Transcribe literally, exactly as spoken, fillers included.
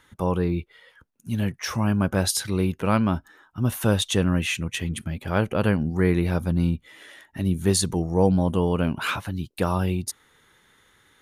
body, you know, trying my best to lead. But I'm a I'm a first generational change maker. I, I don't really have any any visible role model. I don't have any guides.